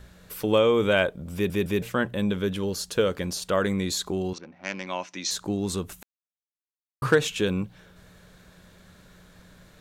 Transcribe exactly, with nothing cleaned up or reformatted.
flow that the, the different individuals took in starting these schools and handing off these schools of Christian